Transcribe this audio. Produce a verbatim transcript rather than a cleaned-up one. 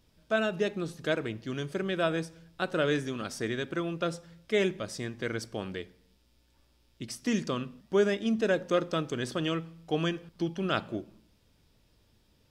para diagnosticar veintiuna enfermedades a través de una serie de preguntas que el paciente responde. Ixtlilton puede interactuar tanto en español como en tutunacu.